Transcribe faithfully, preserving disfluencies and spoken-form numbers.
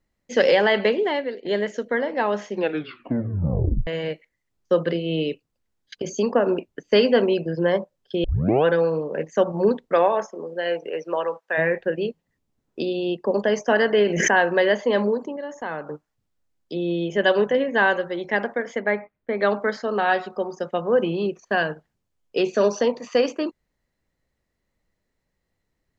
Isso, ela é bem leve e ela é super legal, assim, ela é sobre acho que cinco, ami- seis amigos, né? Moram, eles são muito próximos, né? Eles moram perto ali e conta a história deles, sabe? Mas assim, é muito engraçado. E você dá muita risada, e cada per- você vai pegar um personagem como seu favorito, sabe? Eles são cento e seis tem